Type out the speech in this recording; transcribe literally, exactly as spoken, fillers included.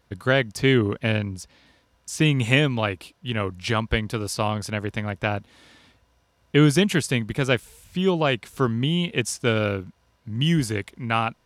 Greg too, and seeing him like, you know, jumping to the songs and everything like that. It was interesting because I feel like for me, it's the music, not